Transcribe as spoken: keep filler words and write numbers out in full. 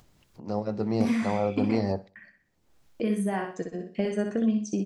Não é da minha, não era da minha época. Exato, é exatamente